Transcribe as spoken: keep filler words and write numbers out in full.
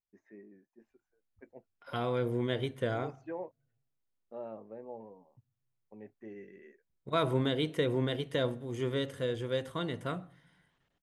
C'est c'est- c'est- c'est cette Ah ouais, vous méritez, hein? émotion, ah, vraiment, on était. Ouais, vous méritez, vous méritez. Vous- Je vais être, je vais être honnête, hein?